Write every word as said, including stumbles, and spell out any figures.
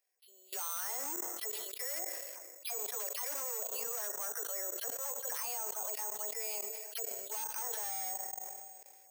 beyond the teacher. And so, like, I don't know if you are more familiar with this world than I am, but, like, I'm wondering, like, what are the